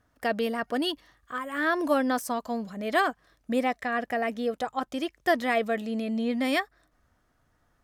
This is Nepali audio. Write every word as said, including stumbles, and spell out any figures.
रातका बेला पनि आराम गर्न सकौँ भनेर मेरा कारका लागि एउटा अतिरिक्त ड्राइभर लिने निर्णय